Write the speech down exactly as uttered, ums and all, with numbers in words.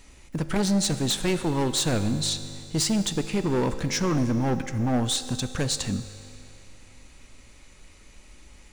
In the presence of his faithful old servants, he seemed to be capable of controlling the morbid remorse that oppressed him.